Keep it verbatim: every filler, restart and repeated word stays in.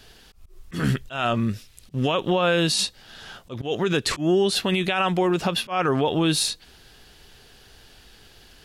um, what was like? What were the tools when you got on board with HubSpot, or what was?